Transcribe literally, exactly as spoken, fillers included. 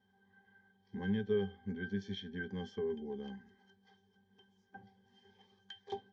Монета две тысячи девятнадцатого года.